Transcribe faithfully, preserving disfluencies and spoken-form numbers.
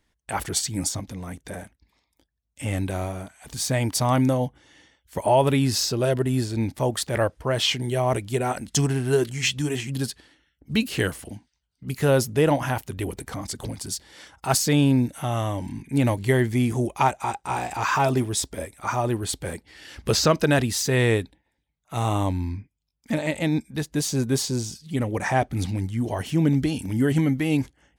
after seeing something like that. And uh, at the same time, though, for all of these celebrities and folks that are pressuring y'all to get out and do it, you should do this, you do this, be careful, because they don't have to deal with the consequences. I seen, um, you know, Gary Vee, who I, I, I highly respect, I highly respect, but something that he said, um, and, and this, this is, this is, you know, what happens when you are a human being. When you're a human being,